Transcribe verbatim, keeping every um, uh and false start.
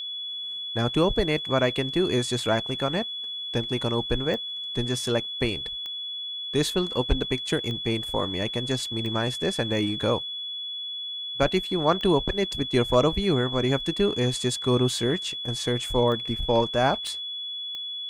Now to open it, what I can do is just right click on it, then click on open with, then just select paint. This will open the picture in paint for me. I can just minimize this and there you go. But if you want to open it with your photo viewer, what you have to do is just go to search and search for default apps.